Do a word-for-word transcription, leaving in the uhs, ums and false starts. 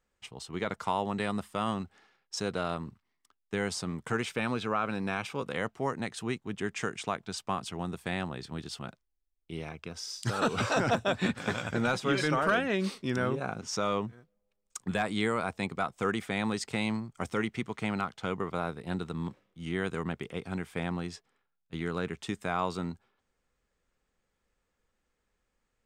So we got a call one day on the phone, said, um, there are some Kurdish families arriving in Nashville at the airport next week. Would your church like to sponsor one of the families? And we just went, yeah, I guess so. And that's where we've been praying, you know. Yeah, so that year, I think about thirty families came, or thirty people came in October. By the end of the year, there were maybe eight hundred families. A year later, two thousand.